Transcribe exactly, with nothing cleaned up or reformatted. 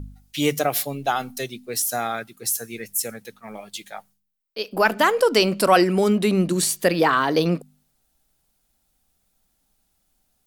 pietra fondante di questa, di questa direzione tecnologica. E guardando dentro al mondo industriale, in